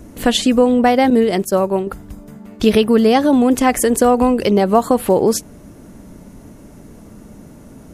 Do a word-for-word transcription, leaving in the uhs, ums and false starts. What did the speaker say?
Verschiebungen bei der Müllentsorgung. Die reguläre Montagsentsorgung in der Woche vor Ostern